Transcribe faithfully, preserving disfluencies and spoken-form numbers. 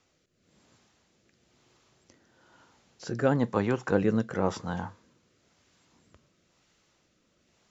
цыгане поют калина красная